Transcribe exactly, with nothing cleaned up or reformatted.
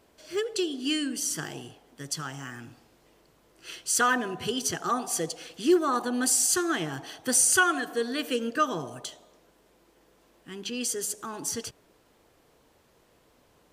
"Who do you say that I am?" Simon Peter answered, "You are the Messiah, the Son of the living God." And Jesus answered